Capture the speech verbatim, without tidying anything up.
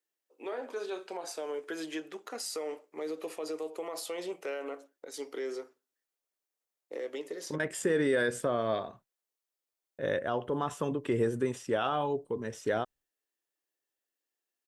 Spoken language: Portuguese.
Não é uma empresa de automação, é uma empresa de educação, mas eu estou fazendo automações internas nessa empresa. É bem interessante. Como é que seria essa é, automação do quê? Residencial, comercial?